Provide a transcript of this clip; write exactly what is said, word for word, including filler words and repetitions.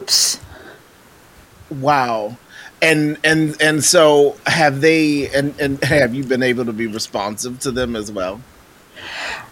Wow. And and and so have they and, and have you been able to be responsive to them as well?